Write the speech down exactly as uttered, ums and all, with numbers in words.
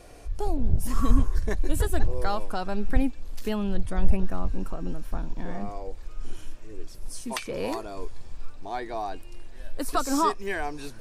Boom. This is a Whoa. golf club. I'm pretty feeling the drunken golfing club in the front yard. Wow. It is fucking hot out. My God. It's just fucking hot. Sitting here, I'm just